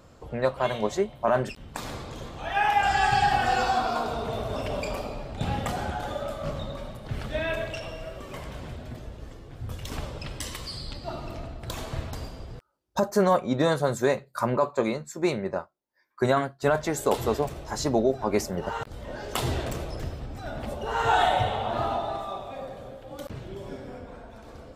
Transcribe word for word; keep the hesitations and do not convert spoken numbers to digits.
공략하는 것이 바람직. 파트너 이두현 선수의 감각적인 수비입니다. 그냥 지나칠 수 없어서 다시 보고 가겠습니다.